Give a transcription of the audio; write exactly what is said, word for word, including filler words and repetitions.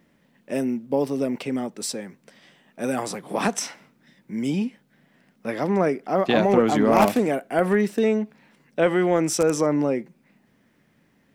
And both of them came out the same. And then I was like, what? Me? Like, I'm like, I, yeah, I'm, I'm laughing off. at everything. Everyone says I'm like,